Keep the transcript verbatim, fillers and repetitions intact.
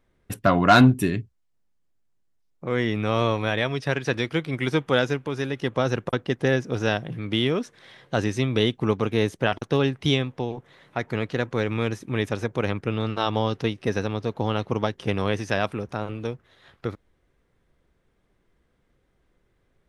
Restaurante. Uy, no, me daría mucha risa. Yo creo que incluso puede ser posible que pueda hacer paquetes, o sea, envíos, así sin vehículo, porque esperar todo el tiempo a que uno quiera poder mover- movilizarse, por ejemplo, en una moto y que esa moto coja una curva que no es y se vaya flotando.